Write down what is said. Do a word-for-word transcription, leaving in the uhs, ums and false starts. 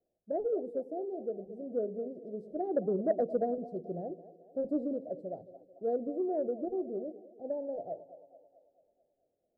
Bence bu sosyal medyada bizim gördüğümüz ilişkilerde belli açıdan çekilen fotojenik açılar. Yani bizim orada gördüğümüz adamlar